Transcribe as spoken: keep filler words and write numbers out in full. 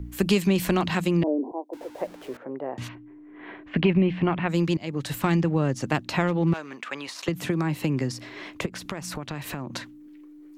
Forgive me for not having known how to protect you from death. Forgive me for not having been able to find the words at that terrible moment when you slid through my fingers to express what I felt.